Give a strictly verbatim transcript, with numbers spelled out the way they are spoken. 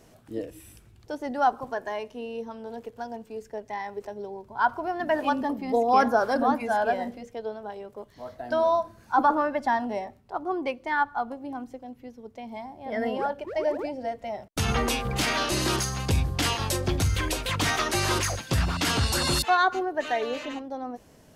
Yes. तो सिद्धू आपको पता है कि हम दोनों कितना कंफ्यूज करते हैं अभी तक लोगों को, आपको भी हमने पहले बहुत कंफ्यूज किया, बहुत ज़्यादा बहुत ज़्यादा कंफ्यूज किया दोनों भाइयों को। तो अब आप हमें पहचान गए हैं, तो अब हम देखते हैं आप अभी भी हमसे कंफ्यूज होते हैं या नहीं, और कितने कंफ्यूज रहते हैं। तो आप हमें बताइए कि हम दोनों में